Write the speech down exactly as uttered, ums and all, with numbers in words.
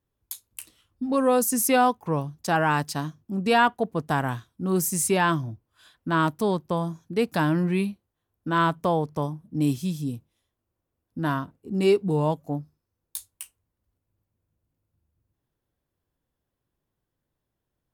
Mkpụrụ osisi okra chara acha ndị a kụpụtara n'osisi ahụ na-atọ ụtọ dịka nri na-atọ ụtọ n'ehihie na na-ekpo ọkụ.